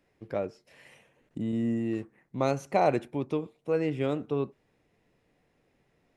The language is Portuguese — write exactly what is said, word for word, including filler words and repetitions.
no caso. E. Mas, cara, tipo, eu tô planejando, tô